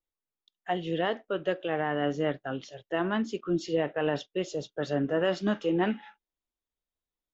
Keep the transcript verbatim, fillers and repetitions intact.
El jurat pot declarar desert el certamen si considera que les peces presentades no tenen